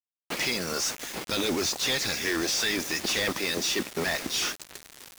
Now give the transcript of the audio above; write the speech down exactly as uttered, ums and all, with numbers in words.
pins, but it was Jetta who received the championship match.